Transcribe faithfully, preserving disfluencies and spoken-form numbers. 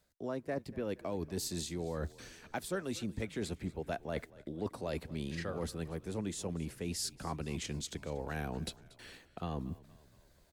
like that to be like, oh, this is your... I've certainly seen pictures of people that like look like me sure. or something like. There's only so many face combinations to go around. Um,